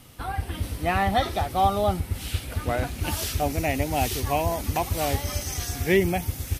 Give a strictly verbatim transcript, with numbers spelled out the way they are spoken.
Nhai hết cả con luôn. Còn cái này nếu mà chịu khó bóc ra rim ấy